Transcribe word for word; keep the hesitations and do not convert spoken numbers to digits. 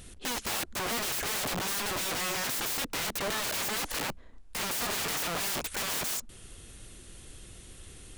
He's got really good motivators to do everything, and so he's right for us.